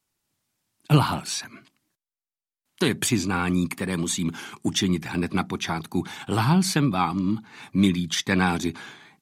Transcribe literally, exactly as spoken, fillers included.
Lhal jsem. To je přiznání, které musím učinit hned na počátku. Lhal jsem vám, milí čtenáři.